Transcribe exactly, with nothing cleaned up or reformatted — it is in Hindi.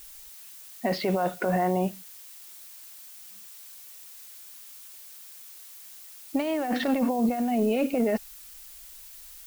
ऐसी बात तो है नहीं। नहीं एक्चुअली हो गया ना ये कि जैसे